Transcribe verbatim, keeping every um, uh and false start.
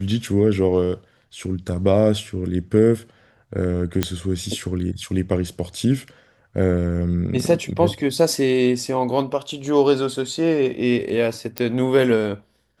le dis, tu vois, genre euh, sur le tabac, sur les puffs, euh, que ce soit aussi sur les, sur les paris sportifs. Euh, Mais ça, tu penses que ça, c'est, c'est en grande partie dû aux réseaux sociaux et, et à cette nouvelle, euh,